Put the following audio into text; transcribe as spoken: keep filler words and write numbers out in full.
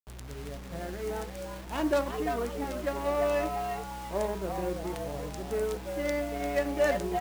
And don't you wish you joy? Oh, the dirty boy, the dirty and the